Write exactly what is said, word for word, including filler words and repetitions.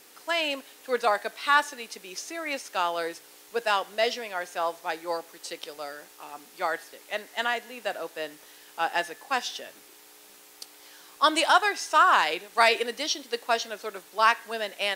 claim towards our capacity to be serious scholars without measuring ourselves by your particular um, yardstick. And, and I'd leave that open uh, as a question. On the other side, right, in addition to the question of sort of black women and